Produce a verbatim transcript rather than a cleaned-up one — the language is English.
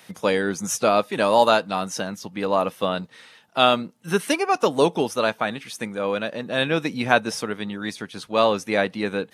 players and stuff. You know, all that nonsense will be a lot of fun. Um, the thing about the locals that I find interesting, though, and I, and I know that you had this sort of in your research as well, is the idea that